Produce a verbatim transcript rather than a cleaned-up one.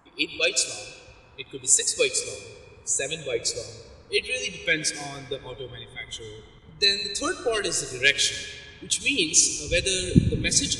eight bytes long, it could be six bytes long, seven bytes long. It really depends on the auto manufacturer. Then the third part is the direction, which means whether the message